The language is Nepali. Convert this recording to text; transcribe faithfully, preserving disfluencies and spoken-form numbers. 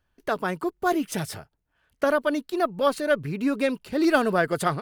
तपाईँको परीक्षा छ तर पनि किन बसेर भिडियो गेम खेलिरहनु भएको छ हँ?